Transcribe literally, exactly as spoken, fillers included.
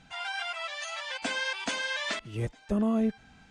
எத்தனை